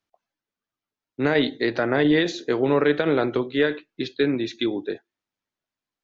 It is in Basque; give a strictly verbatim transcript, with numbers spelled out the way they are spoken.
Nahi eta nahi ez, egun horretan lantokiak ixten dizkigute.